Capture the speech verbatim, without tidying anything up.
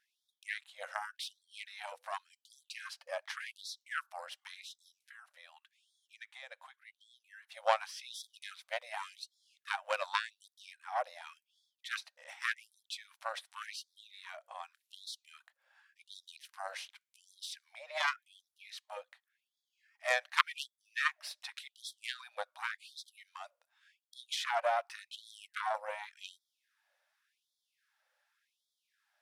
You heard some video from a test at Travis Air Force Base in Fairfield. And again, a quick reminder, if you want to see some of those videos that went along with the audio, just heading to First Voice Media on Facebook. Again, it's First Voice Media on Facebook. And coming up next, to keep us dealing with Black History Month, shout out to G. Alray.